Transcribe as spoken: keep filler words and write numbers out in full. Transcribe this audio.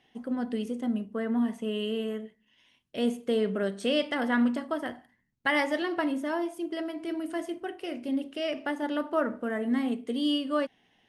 Y como tú dices, también podemos hacer este brochetas, o sea, muchas cosas. Para hacerlo empanizado es simplemente muy fácil porque tienes que pasarlo por, por harina de trigo.